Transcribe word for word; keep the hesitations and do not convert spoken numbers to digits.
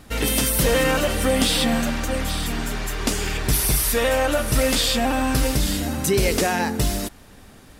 It's a celebration. It's a celebration. Dear God,